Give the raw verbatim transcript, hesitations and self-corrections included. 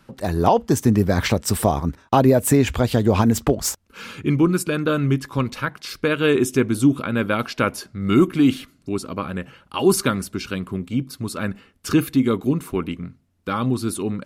Erlaubt ist, in die Werkstatt zu fahren. A D A C-Sprecher Johannes Boos. In Bundesländern mit Kontaktsperre ist der Besuch einer Werkstatt möglich. Wo es aber eine Ausgangsbeschränkung gibt, muss ein triftiger Grund vorliegen. Da muss es um